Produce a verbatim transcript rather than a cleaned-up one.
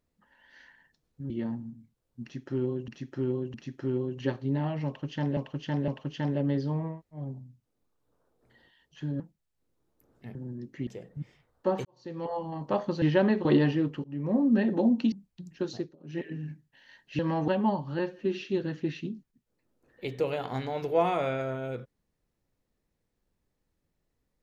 Il y a un petit peu, un petit peu, un petit peu de jardinage, entretien de l'entretien de l'entretien de la maison. Je... Et puis, okay. pas forcément, pas forcément. J'ai jamais voyagé autour du monde, mais bon, qui, je sais pas. J'ai j'ai vraiment réfléchi, réfléchi. Et tu aurais un endroit euh,